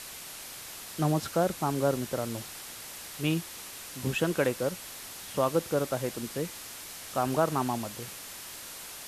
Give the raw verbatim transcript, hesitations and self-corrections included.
नमस्कार कामगार मित्रांनो, मी भूषण कडेकर स्वागत करत आहे तुमचे कामगार नामामध्ये।